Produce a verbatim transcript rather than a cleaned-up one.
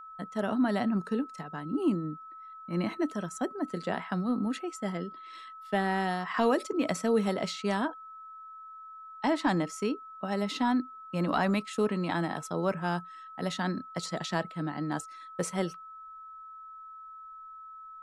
ترى هم لأنهم كلهم تعبانين، يعني إحنا ترى صدمة الجائحة مو مو شيء سهل. فحاولت إني أسوي هالأشياء علشان نفسي وعلشان يعني وآي ميك شور إني أنا أصورها علشان أشاركها مع الناس. بس هل